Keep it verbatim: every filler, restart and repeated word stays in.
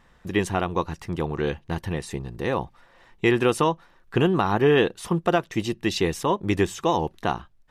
드린 사람과 같은 경우를 나타낼 수 있는데요. 예를 들어서 그는 말을 손바닥 뒤집듯이 해서 믿을 수가 없다.